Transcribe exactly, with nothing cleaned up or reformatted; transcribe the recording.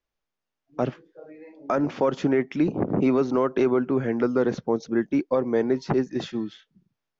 Unfortunately, he was not able to handle the responsibility or manage his issues.